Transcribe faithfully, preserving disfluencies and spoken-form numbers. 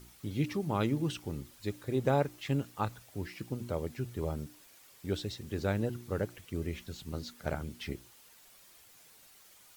یہ چھ مایوس کن ز خریدار چھنہٕ اتھ کوششہِ کُن توجہ دِوان یۄس أسۍ ڈیزائنر پروڈکٹ کیوریشنس منٛز کران چھ۔